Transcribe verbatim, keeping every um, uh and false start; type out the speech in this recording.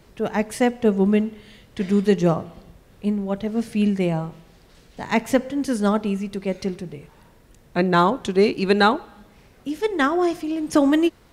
to accept a woman to do the job in whatever field they are. The acceptance is not easy to get till today. And now, today, even now? Even now I feel in so many